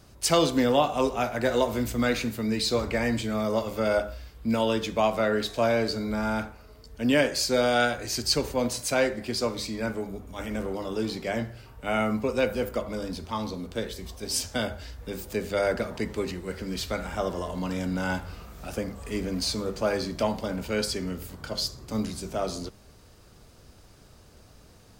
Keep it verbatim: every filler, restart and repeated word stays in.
tells me a lot. I, I get a lot of information from these sort of games, you know, a lot of uh, knowledge about various players, and uh, and yeah, it's uh, it's a tough one to take because obviously you never you never want to lose a game. Um, but they've they've got millions of pounds on the pitch. They've uh, they've, they've uh, got a big budget. Wycombe. They've spent a hell of a lot of money, and uh, I think even some of the players who don't play in the first team have cost hundreds of thousands.